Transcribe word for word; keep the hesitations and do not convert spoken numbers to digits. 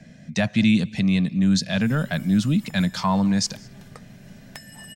deputy opinion news editor at Newsweek, and a columnist